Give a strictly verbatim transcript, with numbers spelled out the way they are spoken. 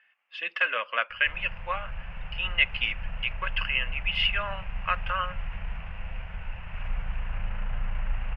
C'est alors la première fois qu'une équipe de quatrième division atteint